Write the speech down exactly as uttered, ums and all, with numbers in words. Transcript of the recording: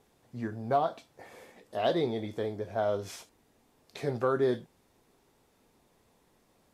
you're not adding anything that has converted